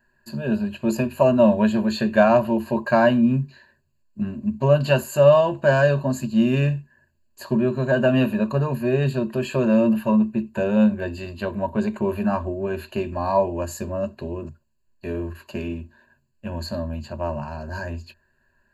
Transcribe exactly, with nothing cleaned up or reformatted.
Isso mesmo. Tipo, eu sempre falo, não, hoje eu vou chegar, vou focar em um, um plano de ação para eu conseguir descobrir o que eu quero da minha vida. Quando eu vejo, eu tô chorando, falando pitanga de, de alguma coisa que eu ouvi na rua e fiquei mal a semana toda. Eu fiquei emocionalmente abalado. Ai, tipo,